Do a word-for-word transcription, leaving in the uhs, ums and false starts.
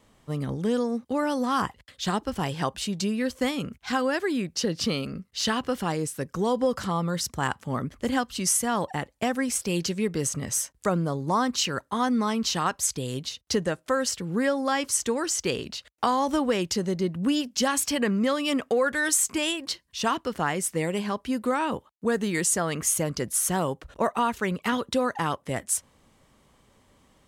A little or a lot, Shopify helps you do your thing, however you cha-ching. Shopify is the global commerce platform that helps you sell at every stage of your business. From the launch your online shop stage to the first real-life store stage, all the way to the did we just hit a million orders stage. Shopify's there to help you grow. Whether you're selling scented soap or offering outdoor outfits,